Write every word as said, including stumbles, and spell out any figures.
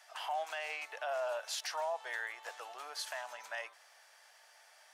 homemade uh, strawberry that the Lewis family make